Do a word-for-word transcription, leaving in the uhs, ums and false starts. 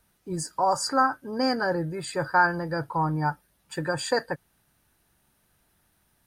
Iz osla ne narediš jahalnega konja, če ga še tako.